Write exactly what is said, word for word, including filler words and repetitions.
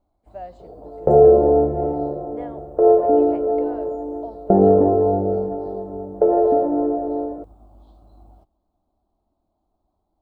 version of yourself. Now, when you let go of the past,